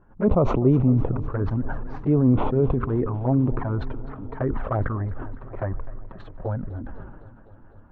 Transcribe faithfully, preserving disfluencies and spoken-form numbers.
Let us leave him to the present, stealing furtively along the coast from Cape Flattery to Cape Disappointment.